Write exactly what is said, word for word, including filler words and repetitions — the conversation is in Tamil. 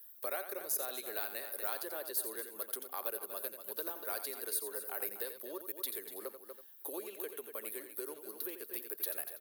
பராக்கிரமசாலிகளான ராஜராஜ சோழன் மற்றும் அவரது மகன் முதலாம் ராஜேந்திர சோழன் அடைந்த போர் வெற்றிகள் மூலம் கோயில் கட்டும் பணிகள் பெரும் உத்வேகத்தை பெற்றன.